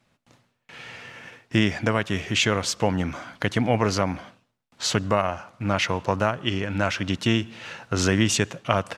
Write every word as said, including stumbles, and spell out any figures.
И давайте еще раз вспомним, каким образом судьба нашего плода и наших детей зависит от